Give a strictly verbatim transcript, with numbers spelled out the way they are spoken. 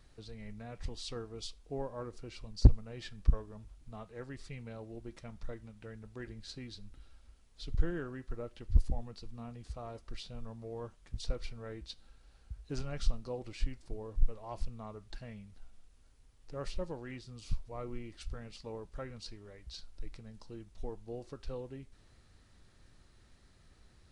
using a natural service or artificial insemination program, not every female will become pregnant during the breeding season. Superior reproductive performance of ninety-five percent or more conception rates is an excellent goal to shoot for, but often not obtained. There are several reasons why we experience lower pregnancy rates. They can include poor bull fertility,